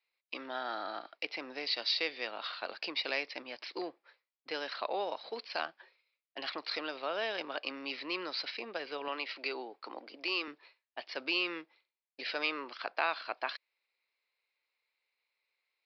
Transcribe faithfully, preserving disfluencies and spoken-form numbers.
עם העצם זה שהשבר, החלקים של העצם יצאו דרך האור החוצה, אנחנו צריכים לברר אם, אם מבנים נוספים באזור לא נפגעו, כמו גידים, עצבים, לפעמים חתך, חתך.